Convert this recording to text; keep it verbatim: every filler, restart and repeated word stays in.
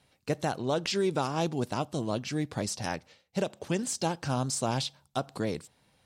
Get that luxury vibe without the luxury price tag. Hit up quince.com slash upgrade.